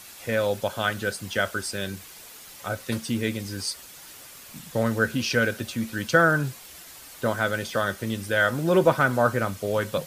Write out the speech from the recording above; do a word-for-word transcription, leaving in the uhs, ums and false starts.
Hill behind Justin Jefferson. I think T. Higgins is going where he should at the two three turn. Don't have any strong opinions there. I'm a little behind market on Boyd, but